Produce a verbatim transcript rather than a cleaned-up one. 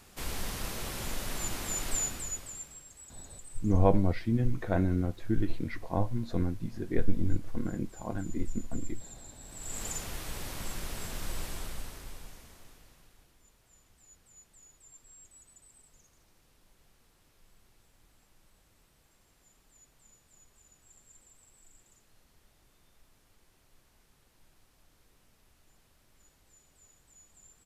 Nur haben Maschinen keine natürlichen Sprachen, sondern diese werden ihnen von mentalen Wesen angeboten.